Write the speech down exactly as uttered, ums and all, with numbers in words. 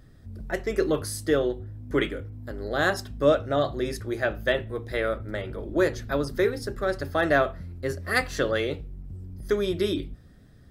I think it looks still pretty good. And last but not least, we have Vent Repair Mangle, which I was very surprised to find out is actually three D.